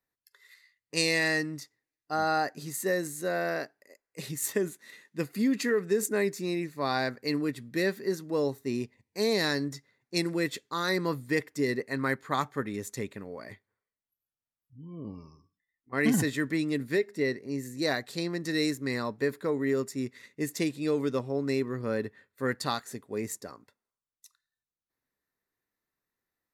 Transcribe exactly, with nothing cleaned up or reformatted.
And uh, he says, uh, he says, the future of this nineteen eighty-five in which Biff is wealthy and in which I'm evicted and my property is taken away. Hmm. Marty hmm. says, you're being evicted. And he says, yeah, it came in today's mail. Biffco Realty is taking over the whole neighborhood for a toxic waste dump.